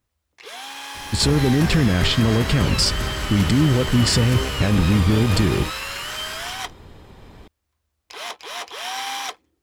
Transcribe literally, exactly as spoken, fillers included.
Serving international accounts. We do what we say, and we will do.